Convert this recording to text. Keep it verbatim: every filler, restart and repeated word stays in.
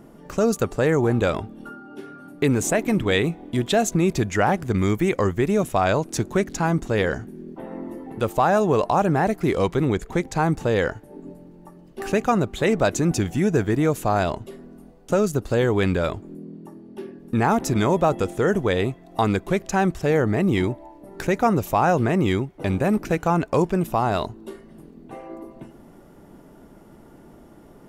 Close the player window. In the second way, you just need to drag the movie or video file to QuickTime Player. The file will automatically open with QuickTime Player. Click on the play button to view the video file. Close the player window. Now to know about the third way, on the QuickTime Player menu, click on the File menu and then click on Open File.